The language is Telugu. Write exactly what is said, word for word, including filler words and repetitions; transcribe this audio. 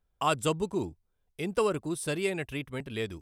ఆ జబ్బుకు ఇంతవరకు సరియైన ట్రీట్మెంట్ లేదు.